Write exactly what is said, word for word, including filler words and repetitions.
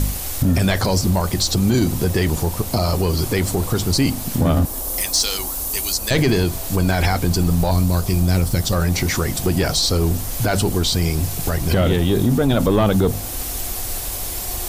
Mm-hmm. And that caused the markets to move the day before, uh, what was it, day before Christmas Eve. Wow. And so it was negative when that happens in the bond market, and that affects our interest rates. But yes, so that's what we're seeing right now. Got it. Yeah, you're bringing up a lot of good